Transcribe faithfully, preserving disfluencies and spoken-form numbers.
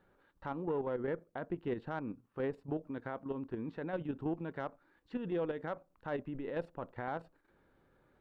ทั้ง ดับเบิลยู ดับเบิลยู ดับเบิลยู ดอท แอปพลิเคชัน Facebook นะครับรวมถึง Channel YouTube นะครับชื่อเดียวเลยครับไทย พี บี เอส Podcast